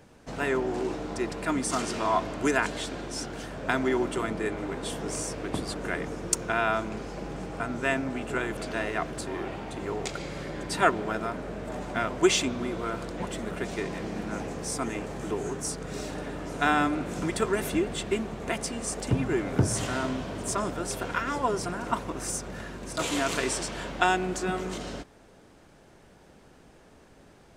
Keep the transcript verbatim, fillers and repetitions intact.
They all did Coming Signs of Art with actions, and we all joined in, which was which was great. Um, and then we drove today up to, to York. Terrible weather, uh, wishing we were watching the cricket in uh, sunny Lords. Um, and we took refuge in Betty's tea rooms, um, some of us for hours and hours, stuffing our faces. And um,